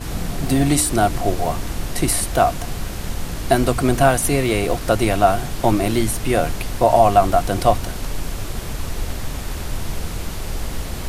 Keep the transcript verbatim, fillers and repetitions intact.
Du lyssnar på Tystad, en dokumentärserie i åtta delar om Elise Björk och Arlanda-attentatet.